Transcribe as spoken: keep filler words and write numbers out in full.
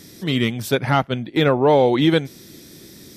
meetings that happened in a row, even